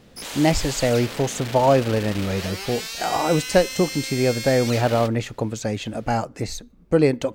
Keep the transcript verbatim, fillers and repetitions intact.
necessary for survival in any way, though. For I was t- talking to you the other day when we had our initial conversation about this brilliant documentary